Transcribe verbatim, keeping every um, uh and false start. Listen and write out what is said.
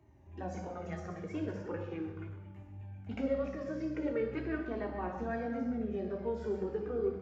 las economías campesinas, por ejemplo. Y queremos que esto se incremente, pero que a la par se vayan disminuyendo consumos de productos